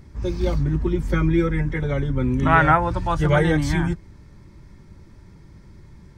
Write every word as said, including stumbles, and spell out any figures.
कि आप बिल्कुल ही फैमिली ओरिएंटेड गाड़ी बन गई है ना, वो तो पॉसिबल नहीं है।